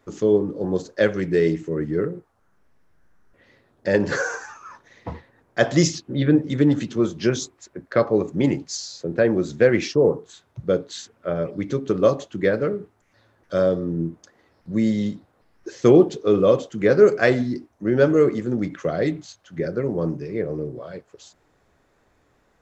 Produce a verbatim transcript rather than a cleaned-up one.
the phone almost every day for a year. And at least even, even if it was just a couple of minutes, sometimes it was very short, but uh, we talked a lot together. Um, we thought a lot together. I remember even we cried together one day. I don't know why.